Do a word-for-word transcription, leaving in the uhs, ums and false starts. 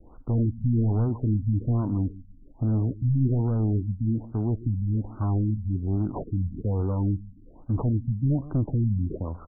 going to awaken his enchantment, and either way is against the wicked and how he works and so long, and comes to not contain himself.